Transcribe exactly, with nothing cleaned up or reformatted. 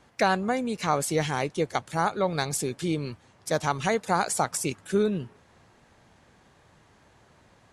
การไม่มีข่าวเสียหายเกี่ยวกับพระลงหนังสือพิมพ์จะทำให้พระศักดิ์สิทธิ์ขึ้น